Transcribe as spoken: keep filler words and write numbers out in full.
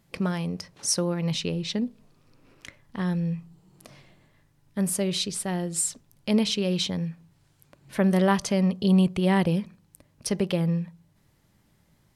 mind sore initiation. Um, and so she says, initiation, from the Latin initiare, to begin,